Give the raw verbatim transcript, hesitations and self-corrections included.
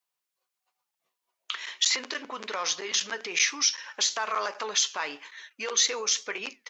Senten que un tros d'ells mateixos està arrelat a l'espai, i el seu esperit